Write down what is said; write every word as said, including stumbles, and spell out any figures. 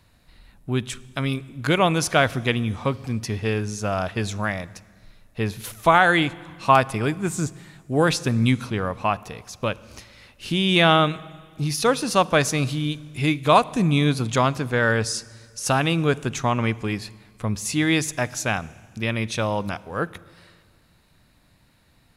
Which, I mean, good on this guy for getting you hooked into his uh, his rant. His fiery hot take. Like, this is worse than nuclear of hot takes. But he um, he starts this off by saying he, he got the news of John Tavares signing with the Toronto Maple Leafs from Sirius X M, the N H L network.